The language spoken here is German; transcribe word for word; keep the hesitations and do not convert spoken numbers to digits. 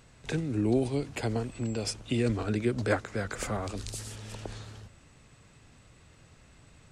Lore kann man in das ehemalige Bergwerk fahren.